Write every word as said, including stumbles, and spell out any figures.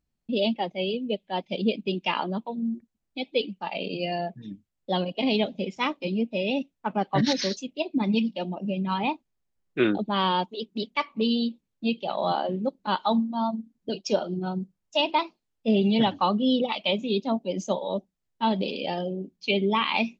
Thì em cảm thấy việc ờ, thể hiện tình cảm nó không nhất định phải ờ, Ừ. là một cái hành động thể xác kiểu như thế, hoặc là có một số chi tiết mà như kiểu mọi người nói ấy, Ừ. và bị bị cắt đi, như kiểu ờ, lúc mà ông ờ, đội trưởng ờ, chết á, thì hình như Ừ. là có ghi lại cái gì trong quyển sổ ờ, để ờ, truyền lại.